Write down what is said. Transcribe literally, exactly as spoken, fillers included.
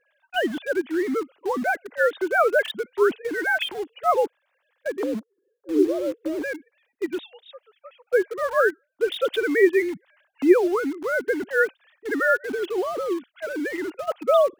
I just had a dream of going back to Paris because that was actually the first international travel I did. And it just holds such a special place in our heart. There's such an amazing feel when, when I've been to Paris. In America, there's a lot of kind of negative thoughts about